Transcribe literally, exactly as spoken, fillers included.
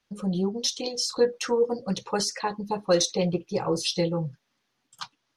von Jugendstil-Skulpturen und Postkarten vervollständigt die Ausstellung.